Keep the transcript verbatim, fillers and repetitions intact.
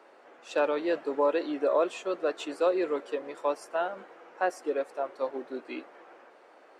شرایط دوباره ایدئال شد و چیزایی رو که می‌خواستم پس گرفتم تا حدودی.